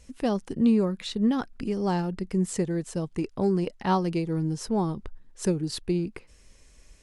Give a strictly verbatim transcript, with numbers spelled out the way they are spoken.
felt that New York should not be allowed to consider itself the only alligator in the swamp, so to speak.